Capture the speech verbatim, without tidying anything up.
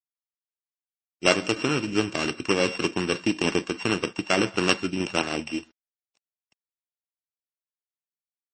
La rotazione orizzontale poteva essere convertita in rotazione verticale per mezzo di ingranaggi.